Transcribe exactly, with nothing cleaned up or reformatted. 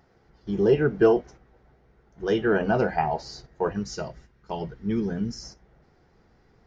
He later built later another house for himself, called Newlands.